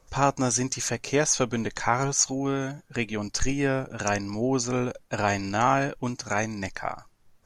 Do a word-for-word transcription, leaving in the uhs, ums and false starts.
Partner sind die Verkehrsverbünde Karlsruhe, Region Trier, Rhein-Mosel, Rhein-Nahe und Rhein-Neckar.